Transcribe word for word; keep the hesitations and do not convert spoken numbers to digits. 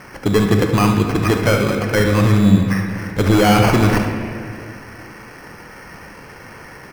Studenti tak mám pocit, že ta laťka je mnohem víc. Takže já si myslím,